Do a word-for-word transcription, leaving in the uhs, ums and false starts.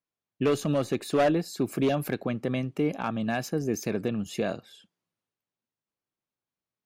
Los homosexuales sufrían frecuentemente amenazas de ser denunciados.